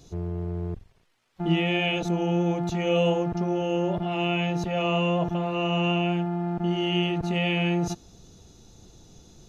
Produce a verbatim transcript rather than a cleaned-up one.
耶稣救助爱小孩，一见